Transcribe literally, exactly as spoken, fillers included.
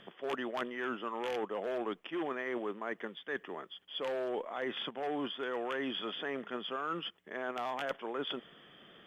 forty-one years in a row to hold a Q and A with my constituents. So I suppose they'll raise the same concerns, and I'll have to listen